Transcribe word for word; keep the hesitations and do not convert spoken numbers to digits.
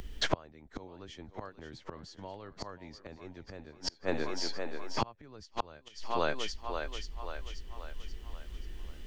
Finding coalition partners from smaller parties and independents. Independents. Populist pledge. Pledge. Pledge. Pledge.